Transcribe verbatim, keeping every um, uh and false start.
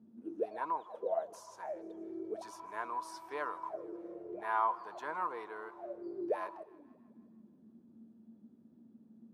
The nanoquartz set, which is nanospherical. Now, the generator that